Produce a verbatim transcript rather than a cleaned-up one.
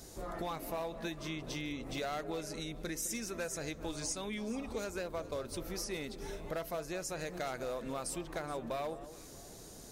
com a falta de, de, de águas e precisa dessa reposição, e o único reservatório suficiente para fazer essa recarga no açude Carnaubal